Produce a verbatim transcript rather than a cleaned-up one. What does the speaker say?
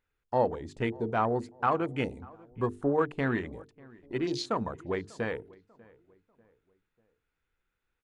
Always take the bowels out of game before carrying it. It is so much weight saved.